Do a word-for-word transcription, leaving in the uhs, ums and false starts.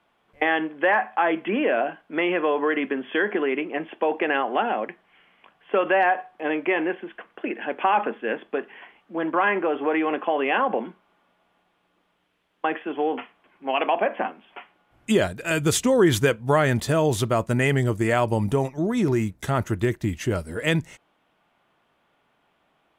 And that idea may have already been circulating and spoken out loud. So that, and again, this is complete hypothesis, but when Brian goes, what do you want to call the album? Mike says, well, what about Pet Sounds? Yeah, uh, the stories that Brian tells about the naming of the album don't really contradict each other. And